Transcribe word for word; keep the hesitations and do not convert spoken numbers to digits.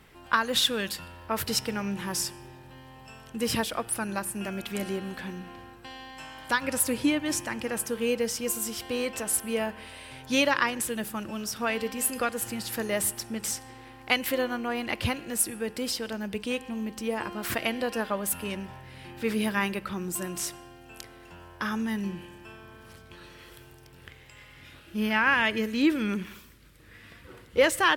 alle Schuld auf dich genommen hast und dich hast opfern lassen, damit wir leben können. Danke, dass du hier bist. Danke, dass du redest. Jesus, ich bete, dass wir, jeder Einzelne von uns heute diesen Gottesdienst verlässt mit entweder einer neuen Erkenntnis über dich oder einer Begegnung mit dir, aber verändert herausgehen, wie wir hier reingekommen sind. Amen. Ja, ihr Lieben, erster